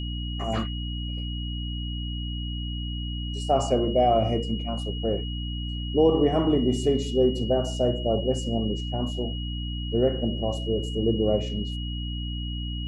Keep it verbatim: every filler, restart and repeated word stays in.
Um, just ask that we bow our heads in council prayer. Lord, we humbly beseech thee to vouchsafe thy blessing on this council, direct and prosper its deliberations.